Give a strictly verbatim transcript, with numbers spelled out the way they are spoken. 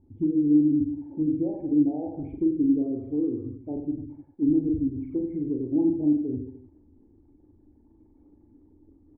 Hearing women rejected him all for speaking God's word. In fact, you remember from the scriptures that at one point the